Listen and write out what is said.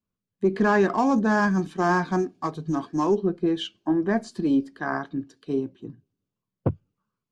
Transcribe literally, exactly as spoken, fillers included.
Wy krije alle dagen fragen oft it noch mooglik is om wedstriidkaarten te keapjen.